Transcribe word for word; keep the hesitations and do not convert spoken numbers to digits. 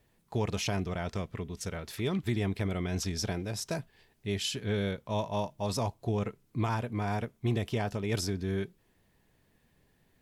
Korda Sándor által producerelt film, William Cameron Menzies rendezte, és ö, a, a, az akkor már, már mindenki által érződő